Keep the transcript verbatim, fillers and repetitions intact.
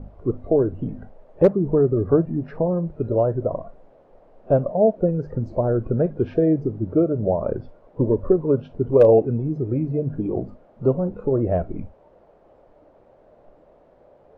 with torrid heat. Everywhere their virtue charmed the delighted eye. And all things conspired to make the shades of the good and wise, who were privileged to dwell in these Elysian fields, delightfully happy.